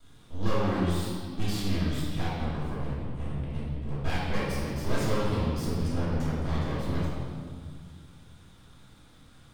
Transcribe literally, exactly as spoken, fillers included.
lowers this year's cap number for him. And, and back way, so it's less local, so he's not going to context with.